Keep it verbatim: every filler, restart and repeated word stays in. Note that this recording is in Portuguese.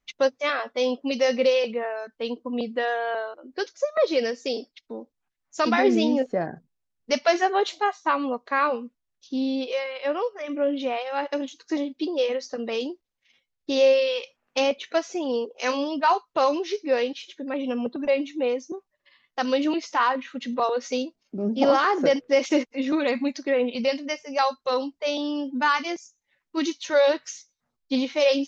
Tipo assim, ah, tem comida grega, tem comida. Tudo que você imagina, assim, tipo, são Que barzinhos. delícia! Depois eu vou te passar um local que é, eu não lembro onde é, eu, eu acredito que seja em Pinheiros também. Que é, é tipo assim, é um galpão gigante, tipo, imagina, muito grande mesmo, tamanho de um estádio de futebol, assim. E lá Nossa, dentro desse, juro, é muito grande. E dentro desse galpão tem várias food trucks de diferentes